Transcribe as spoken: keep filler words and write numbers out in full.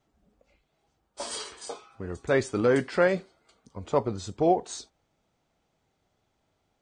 We replace the load tray on top of the supports.